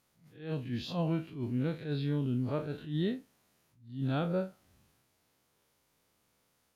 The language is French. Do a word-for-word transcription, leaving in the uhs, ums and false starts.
perdu sans retour une occasion de nous rapatrier, dit Nab.